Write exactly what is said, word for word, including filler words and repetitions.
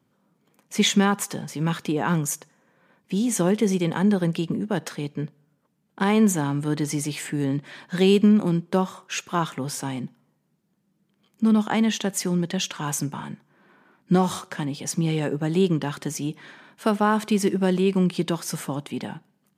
Sie schmerzte, sie machte ihr Angst. Wie sollte sie den anderen gegenübertreten? Einsam würde sie sich fühlen, reden und doch sprachlos sein. Nur noch eine Station mit der Straßenbahn. Noch kann ich es mir ja überlegen, dachte sie, verwarf diese Überlegung jedoch sofort wieder.